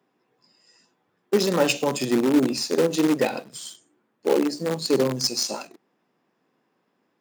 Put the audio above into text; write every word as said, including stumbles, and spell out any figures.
Os demais pontos de luz serão desligados, pois não serão necessários.